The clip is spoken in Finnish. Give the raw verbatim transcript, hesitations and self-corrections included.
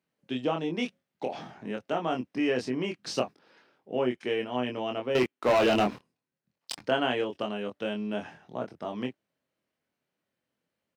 Jani Nikko, ja tämän tiesi Miksa oikein ainoana veikkaajana tänä iltana, joten laitetaan Mikko.